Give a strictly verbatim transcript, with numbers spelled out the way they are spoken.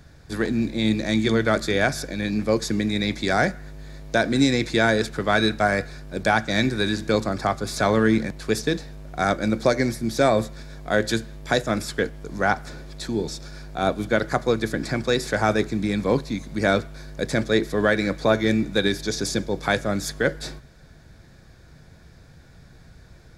is written in Angular dot J S, and it invokes a Minion A P I. That Minion A P I is provided by a back end that is built on top of Celery and Twisted, uh, and the plugins themselves are just Python script wrap tools. Uh, we've got a couple of different templates for how they can be invoked. You, we have a template for writing a plugin that is just a simple Python script.